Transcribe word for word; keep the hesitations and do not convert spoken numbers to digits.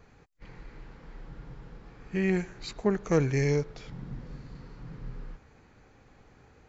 и сколько лет